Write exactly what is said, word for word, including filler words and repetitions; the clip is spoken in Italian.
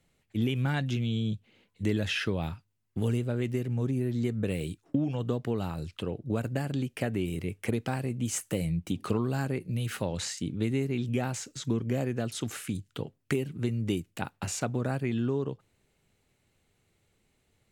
Le immagini della Shoah, voleva veder morire gli ebrei, uno dopo l'altro, guardarli cadere, crepare di stenti, crollare nei fossi, vedere il gas sgorgare dal soffitto, per vendetta, assaporare il loro